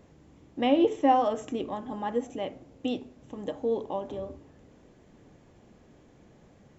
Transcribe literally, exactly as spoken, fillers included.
Mary fell asleep on her mother's lap beat from the whole ordeal